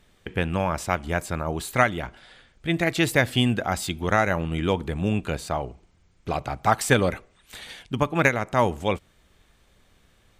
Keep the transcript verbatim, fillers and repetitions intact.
pe noua sa viață în Australia, printre acestea fiind asigurarea unui loc de muncă sau plata taxelor. După cum relatau Wolf